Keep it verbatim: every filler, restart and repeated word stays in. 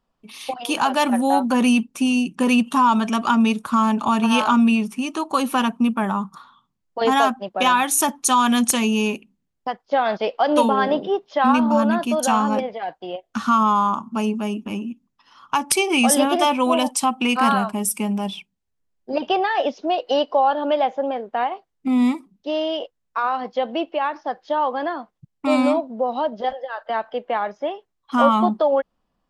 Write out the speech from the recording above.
कोई कि नहीं फर्क अगर वो पड़ता। गरीब थी, गरीब था मतलब आमिर खान, और ये हाँ, अमीर थी, तो कोई फर्क नहीं पड़ा। कोई है ना? फर्क नहीं पड़ा। प्यार सच्चा होना चाहिए। सच्चा होना चाहिए और निभाने तो की चाह हो निभाने ना की तो राह चाहत। मिल जाती है। हाँ, वही वही वही। अच्छी थी और इसमें, लेकिन मतलब रोल इसमें, अच्छा प्ले कर रखा हाँ, है इसके अंदर। लेकिन ना इसमें एक और हमें लेसन मिलता है हम्म। कि आ जब भी प्यार सच्चा होगा ना तो हम्म। लोग बहुत जल जाते हैं आपके प्यार से और उसको हाँ। तोड़।